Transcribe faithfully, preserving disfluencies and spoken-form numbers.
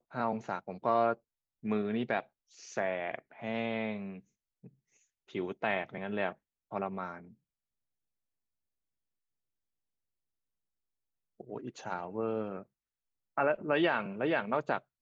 ห้าองศาผมก็มือนี่แบบแสบแห้งผิวแตกอย่างนั้นเลยอะทรมานโอ้โหอิจฉาเวอร์อ่ะแล้วแล้วอย่างแล้วอย่างนอกจาก